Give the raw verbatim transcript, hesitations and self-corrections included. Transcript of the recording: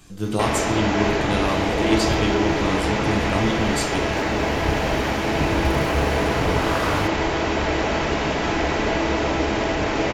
De laatste drie woorden kunnen raden, de eerste twee woorden laten zien, kunnen veranderen in een spel.